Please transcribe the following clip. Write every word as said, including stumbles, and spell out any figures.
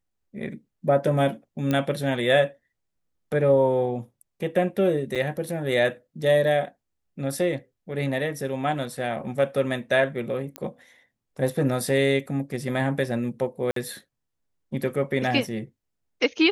eh, va a tomar una personalidad, pero ¿qué tanto de, de esa personalidad ya era, no sé, originaria del ser humano? O sea, un factor mental, biológico. Entonces, pues no sé, como que sí me deja pensando un poco eso. ¿Y tú qué Es opinas que, así? es que yo